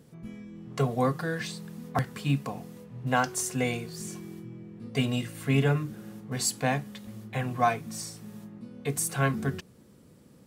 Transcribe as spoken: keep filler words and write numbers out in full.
The workers are people, not slaves. They need freedom, respect, and rights. It's time for